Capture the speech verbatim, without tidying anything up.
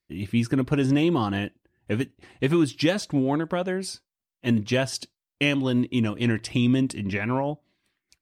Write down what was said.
if he's going to put his name on it, if it if it was just Warner Brothers and just Amblin, you know, Entertainment in general,